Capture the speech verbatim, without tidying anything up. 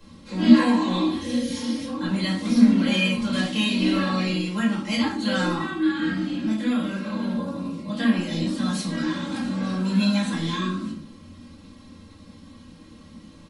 un poco. A mí las costumbres, todo aquello, y bueno, era otra, otra, otra vida, yo estaba sola, mis niñas allá.